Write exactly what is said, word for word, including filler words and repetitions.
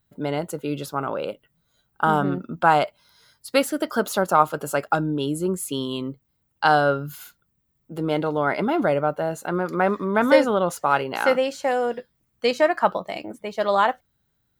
minutes if you just want to wait. Um, mm-hmm. But so basically the clip starts off with this like amazing scene of the Mandalorian. Am I right about this? I'm my memory is so, a little spotty now. So they showed they showed a couple things. They showed a lot of